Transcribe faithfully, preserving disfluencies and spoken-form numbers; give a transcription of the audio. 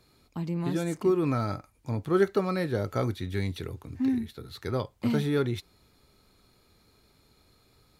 ありますけど、非常にクールなこのプロジェクトマネージャー川口純一郎君っていう人ですけど、うん、私より